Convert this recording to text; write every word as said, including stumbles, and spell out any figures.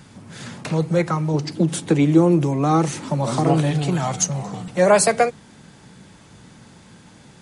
մոտ մեկ կόμք ութ տրիլիոն դոլար համախառն ներքին արդյունքում։ Եվրասիական